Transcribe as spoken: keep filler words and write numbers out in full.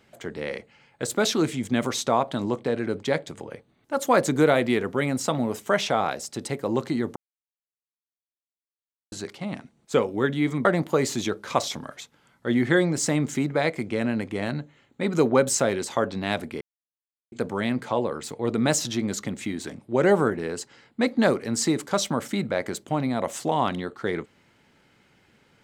after day, especially if you've never stopped and looked at it objectively. That's why it's a good idea to bring in someone with fresh eyes to take a look at your brand as it can. So where do you even starting place is your customers. Are you hearing the same feedback again and again? Maybe the website is hard to navigate, the brand colors, or the messaging is confusing. Whatever it is, make note and see if customer feedback is pointing out a flaw in your creative.